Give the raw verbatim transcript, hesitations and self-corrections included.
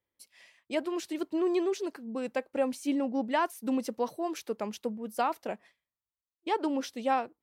Я думаю, что вот, ну, не нужно как бы так прям сильно углубляться, думать о плохом, что там, что будет завтра. Я думаю, что я